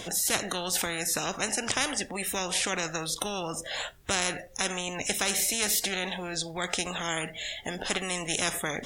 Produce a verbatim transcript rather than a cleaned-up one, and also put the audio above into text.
set goals for yourself, and sometimes we fall short of those goals. But I mean, if I see a student who is working hard and putting in the effort,